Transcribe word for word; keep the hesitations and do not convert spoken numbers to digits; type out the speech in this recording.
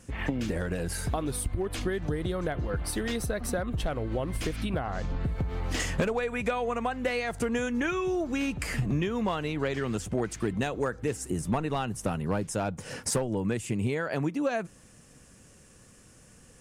There it is. On the Sports Grid Radio Network, Sirius X M, channel one fifty-nine. And away we go on a Monday afternoon. New week, new money, right here on the Sports Grid Network. This is Moneyline. It's Donnie Rightside, solo mission here. And we do have